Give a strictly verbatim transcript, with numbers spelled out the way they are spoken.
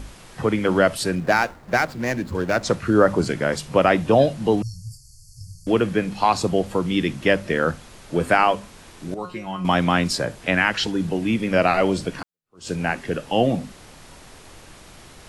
putting the reps in, that that's mandatory. That's a prerequisite, guys. But I don't believe it would have been possible for me to get there without working on my mindset and actually believing that I was the kind of person that could own